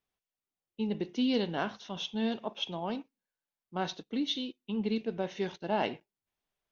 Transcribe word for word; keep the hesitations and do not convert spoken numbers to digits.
Yn de betiide nacht fan sneon op snein moast de plysje yngripe by fjochterij.